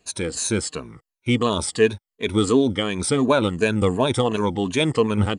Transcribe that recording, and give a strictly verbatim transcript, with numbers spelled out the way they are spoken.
justice system. He blasted. It was all going so well, and then the Right Honourable Gentleman had